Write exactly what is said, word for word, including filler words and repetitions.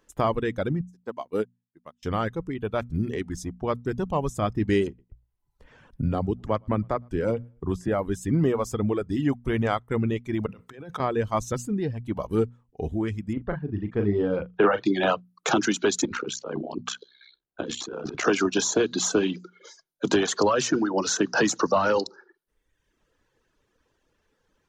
ස්ථාවරය කරමින් සිට බව විපක්ෂ නායක පීටර් ඩටන් ඒ බී සී පුවත් වෙත පවසා තිබේ. නමුත් වත්මන් තත්ත්වය රුසියාව විසින් මේ වසර මුලදී යුක්‍රේනය ආක්‍රමණය කිරීමට පෙර කාලය හා සැසඳිය හැකි බව ඔහු එහිදී පැහැදිලි කළේය. They're acting in our country's best interest. They want, as uh, the Treasurer just said, to see a de-escalation. We want to see peace prevail.